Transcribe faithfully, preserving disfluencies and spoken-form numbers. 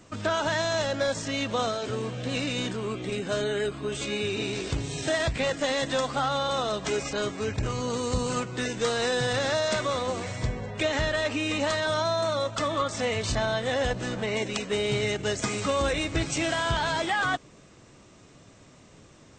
उठा है नसीबा रूठी रूठी हर खुशी, देखे थे जो ख्वाब सब टूट गए। वो कह रही है आँखों से शायद मेरी बेबसी, कोई बिछड़ा याद